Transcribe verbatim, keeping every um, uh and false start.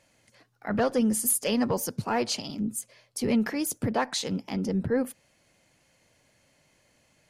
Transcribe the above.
are building sustainable supply chains to increase production and improve